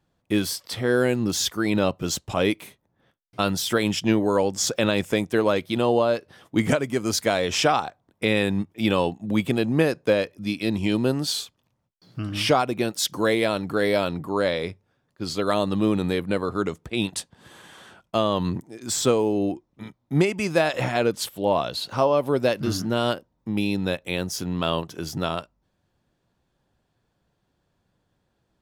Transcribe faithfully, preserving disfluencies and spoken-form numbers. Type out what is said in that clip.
is tearing the screen up as Pike on Strange New Worlds. And I think they're like, you know what? We got to give this guy a shot. And, you know, we can admit that the Inhumans mm-hmm. shot against gray on gray on gray because they're on the moon and they've never heard of paint. Um, so maybe that had its flaws. However, that does mm-hmm. not mean that Anson Mount is not